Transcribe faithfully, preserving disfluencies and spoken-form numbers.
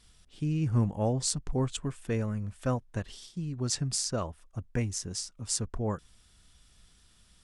He whom all supports were failing felt that he was himself a basis of support.